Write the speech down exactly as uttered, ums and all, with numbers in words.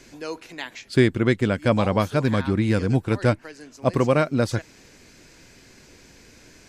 Se prevé que la Cámara Baja de mayoría demócrata aprobará las